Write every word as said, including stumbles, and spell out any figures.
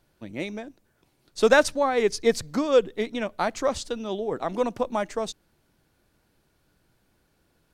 Amen? So that's why it's it's good. It, you know, I trust in the Lord. I'm going to put my trust